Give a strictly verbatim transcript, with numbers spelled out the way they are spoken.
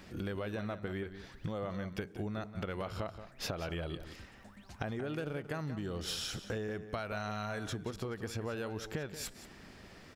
le vayan a pedir nuevamente una rebaja salarial. A nivel de recambios, eh, para el supuesto de que se vaya Busquets,